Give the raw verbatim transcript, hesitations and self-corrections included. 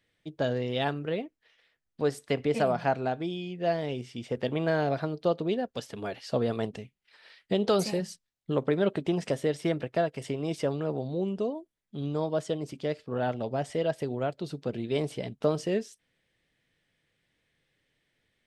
de hambre, pues te empieza a Sí, bajar la vida y si se termina bajando toda tu vida, pues te mueres, obviamente. sí, Entonces, lo primero que tienes que hacer siempre, cada que se inicia un nuevo mundo, no va a ser ni siquiera explorarlo, va a ser asegurar tu supervivencia. Entonces,